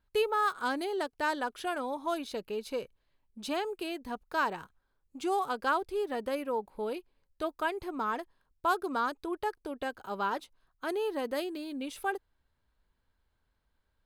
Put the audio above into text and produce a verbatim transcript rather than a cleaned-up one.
તેમાં આને લગતા લક્ષણો હોઈ શકે છે, જેમ કે ધબકારા, જો અગાઉથી હૃદયરોગ હોય તો કંઠમાળ, પગમાં તૂટક તૂટક અવાજ અને હૃદયની નિષ્ફળ